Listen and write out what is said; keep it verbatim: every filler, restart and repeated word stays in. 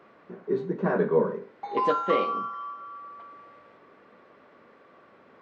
is the category. It's a thing.